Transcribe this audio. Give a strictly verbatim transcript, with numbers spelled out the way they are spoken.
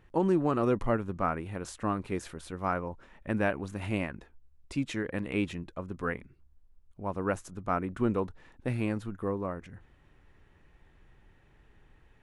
Only one other part of the body had a strong case for survival, and that was the hand, teacher and agent of the brain. While the rest of the body dwindled, the hands would grow larger.